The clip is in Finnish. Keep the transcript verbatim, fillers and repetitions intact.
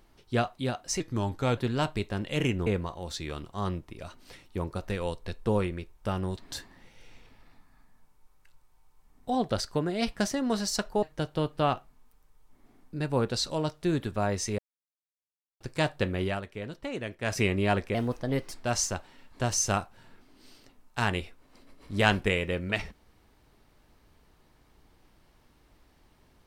Ja, ja sitten me on käyty läpi tämän erinomaisen teemaosion antia, jonka te ootte toimittanut. Oltaisiko me ehkä semmosessa kohtaa, että tota, me voitaisiin olla tyytyväisiä kättemme jälkeen, no teidän käsien jälkeen, Ei, mutta nyt tässä, tässä äänijänteidemme.